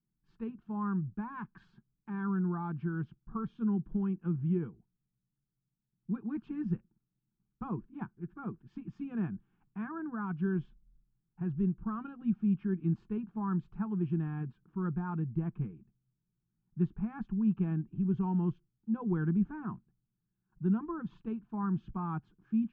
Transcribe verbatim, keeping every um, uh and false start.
State Farm backs Aaron Rodgers' personal point of view. Wh- which is it? Both. Yeah, it's both. C- CNN. Aaron Rodgers has been prominently featured in State Farm's television ads for about a decade. This past weekend, he was almost nowhere to be found. The number of State Farm spots featured